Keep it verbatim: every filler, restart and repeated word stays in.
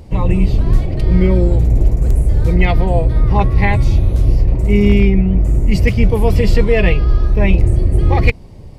Talis, o meu, da minha avó Hot Hatch, e isto aqui para vocês saberem, tem qualquer